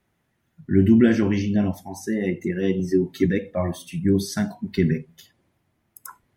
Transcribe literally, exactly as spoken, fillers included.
Le doublage original en français a été réalisé au Québec par le studio Synchron Québec.